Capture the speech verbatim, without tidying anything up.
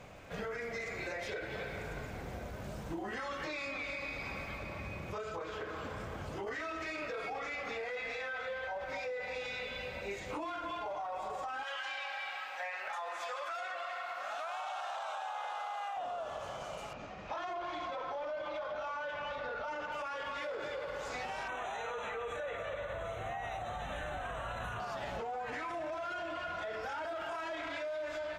during this election. Do you think, first question, do you think the bullying behavior of P A P is good for our society and our children? How is the quality of life in the last five years since two thousand six? Do you want another five years